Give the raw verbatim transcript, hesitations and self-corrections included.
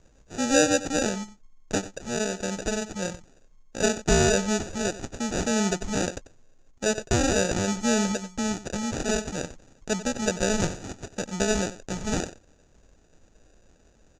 He will return, but pale and better, as pale whose hopes too soon depart, as pale in whom had ceased uncertain the bitter burneth that burneth the heart.